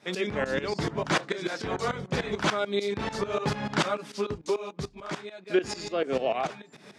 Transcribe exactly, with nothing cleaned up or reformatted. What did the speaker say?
And you know she don't give a fuck, cause that's your birthday. You find me in the club, bottle full of bub, look, mommy, I got this is like a lot.